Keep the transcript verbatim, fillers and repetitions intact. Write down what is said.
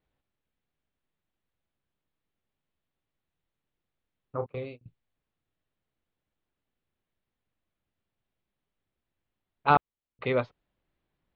Ok. Ah, ok, vas.